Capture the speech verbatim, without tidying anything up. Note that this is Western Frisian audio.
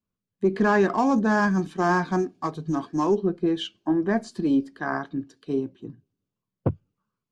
Wy krije alle dagen fragen oft it noch mooglik is om wedstriidkaarten te keapjen.